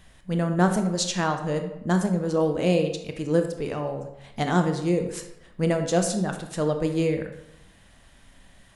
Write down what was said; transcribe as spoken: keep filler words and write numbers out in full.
We know nothing of his childhood, nothing of his old age, if he lived to be old, and of his youth. We know just enough to fill up a year.